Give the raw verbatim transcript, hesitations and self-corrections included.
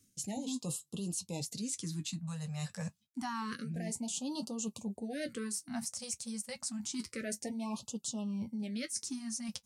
Сняли, mm-hmm. что, в принципе, австрийский звучит более мягко. Да, mm-hmm. произношение тоже другое. То есть австрийский язык звучит гораздо мягче, чем немецкий язык.